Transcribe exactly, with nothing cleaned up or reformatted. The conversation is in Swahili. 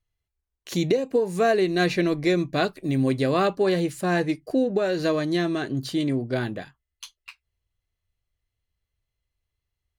Kidepo Valley National Game Park ni mojawapo ya hifadhi kubwa za wanyama nchini Uganda.